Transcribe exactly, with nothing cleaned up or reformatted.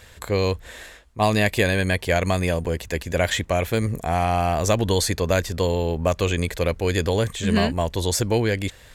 mal nejaký, ja neviem, aký Armani alebo aký taký drahší parfém a zabudol si to dať do batožiny, ktorá pôjde dole, čiže mm-hmm. mal, mal to so sebou, jak ich